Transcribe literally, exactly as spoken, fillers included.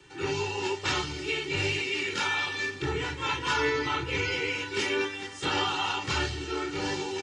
Lubang inilang, kuya ka nang magiging